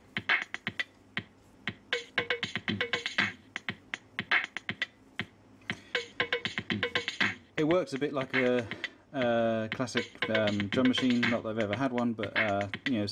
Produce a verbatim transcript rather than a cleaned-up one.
It works a bit like a, a classic um, drum machine, not that I've ever had one, but uh, you know,